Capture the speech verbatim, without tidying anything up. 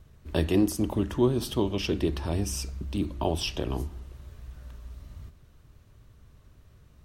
Ergänzen kulturhistorische Details die Ausstellung.